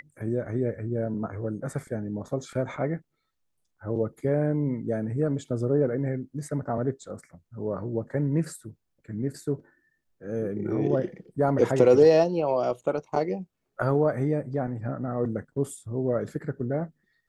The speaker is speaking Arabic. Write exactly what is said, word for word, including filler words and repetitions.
هي هي هي ما- هو للاسف يعني ما وصلش فيها لحاجه. هو كان يعني هي مش نظريه لان هي لسه ما اتعملتش اصلا. هو هو كان نفسه كان نفسه آه، ان هو يعمل حاجه افتراضية كده. يعني، او افترض حاجة. هو هي يعني انا اقول لك، بص هو الفكره كلها